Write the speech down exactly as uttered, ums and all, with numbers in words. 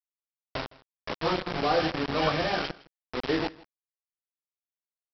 person lighted with no hand.